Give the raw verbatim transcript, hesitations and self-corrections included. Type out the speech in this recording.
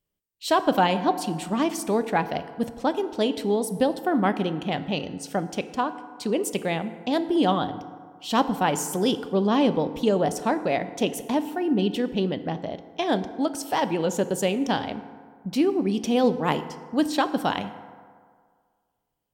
Shopify helps you drive store traffic with plug-and-play tools built for marketing campaigns from TikTok to Instagram and beyond. Shopify's sleek, reliable P O S hardware takes every major payment method and looks fabulous at the same time. Do retail right with Shopify.